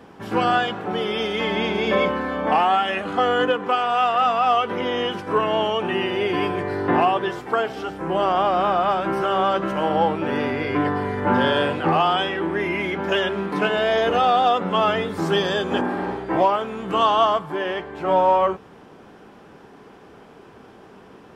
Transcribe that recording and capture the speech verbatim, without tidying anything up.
Like me, I heard about his groaning, of his precious blood's atoning. Then I repented of my sin, won the victory.